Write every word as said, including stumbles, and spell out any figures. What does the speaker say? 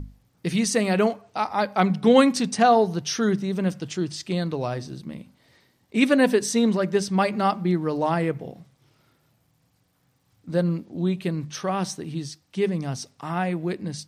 If he's saying, I don't, I, I'm going to tell the truth even if the truth scandalizes me, even if it seems like this might not be reliable, then we can trust that he's giving us eyewitness